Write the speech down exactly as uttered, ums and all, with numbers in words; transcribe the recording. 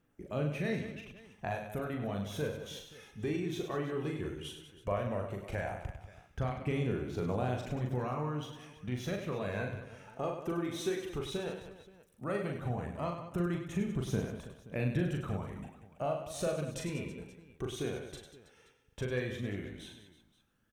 unchanged at thirty-one six. These are your leaders by market cap. Top gainers in the last twenty-four hours, Decentraland up thirty-six percent, Ravencoin up thirty-two percent, and DentaCoin up seventeen percent. Today's news.